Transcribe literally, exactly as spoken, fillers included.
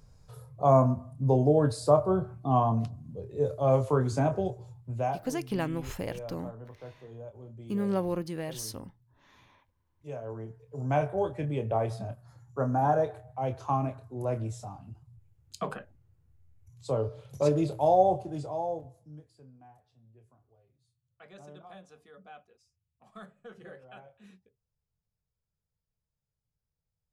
Um, the Lord's Supper, um, uh, for example, that Che cos'è would che l'hanno be, uh, if I offerto? remember correctly, that would be In un a, lavoro a re- diverso. yeah, a re- rhematic, or it could be a dicent, rhematic iconic leggy sign. Ok. So, like these all, these all mix and match in different ways. I guess it They're not depends if you're a Baptist or if you're a right. Catholic.